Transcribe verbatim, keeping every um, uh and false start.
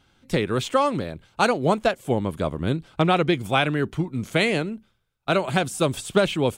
dictator, a strongman. I don't want that form of government. I'm not a big Vladimir Putin fan. I don't have some special